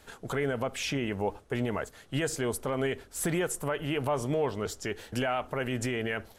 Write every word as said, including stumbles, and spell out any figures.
Украина вообще его принимать. Если у страны средства и возможности для проведения